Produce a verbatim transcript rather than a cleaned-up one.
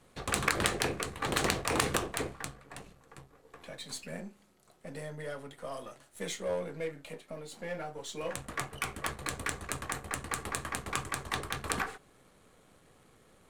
Touch and spin. And then we have what you call a fish roll, and maybe catch it on the spin. I'll go slow.